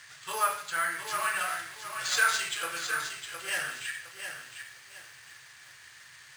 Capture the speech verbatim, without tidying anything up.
pull out the target, join up, assess each other, assess each other,